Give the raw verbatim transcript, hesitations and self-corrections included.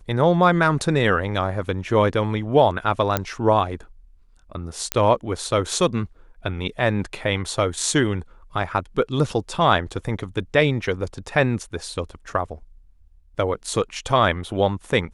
In all my mountaineering I have enjoyed only one avalanche ride, and the start was so sudden and the end came so soon I had but little time to think of the danger that attends this sort of travel, though at such times one thinks